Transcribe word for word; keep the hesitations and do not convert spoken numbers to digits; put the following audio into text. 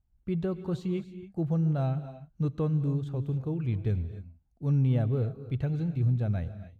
पिदक्क'सी कुभन्ना नुटन्डु सावथुनखौ लिरदों, उननियाबो बिथांजों दिहुनजानाय।